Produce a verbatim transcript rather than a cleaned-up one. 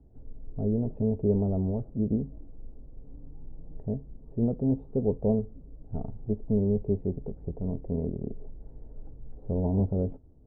hay una opción aquí llamada Morph U V. Okay. Si no tienes este botón uh, disponible, quiere decir que tu objeto no tiene U Vs. So vamos a ver